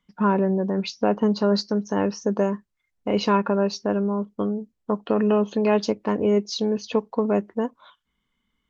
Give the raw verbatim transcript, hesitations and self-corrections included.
halinde demişti. Zaten çalıştığım serviste de e, iş arkadaşlarım olsun, doktorlar olsun gerçekten iletişimimiz çok kuvvetli.